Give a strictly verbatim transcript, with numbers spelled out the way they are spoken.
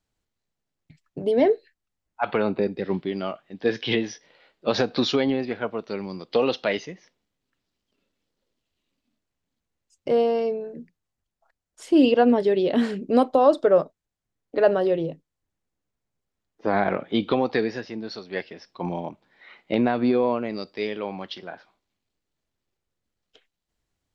Dime. Ah, perdón, te interrumpí, no. Entonces quieres, o sea, tu sueño es viajar por todo el mundo, todos los países. Em, sí, gran mayoría. No todos, pero gran mayoría. Claro. ¿Y cómo te ves haciendo esos viajes? ¿Como en avión, en hotel o mochilazo?